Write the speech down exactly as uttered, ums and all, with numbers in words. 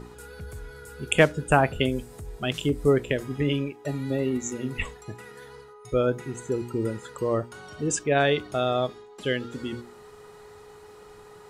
He kept attacking. My keeper kept being amazing. But he still couldn't score. This guy uh, turned to be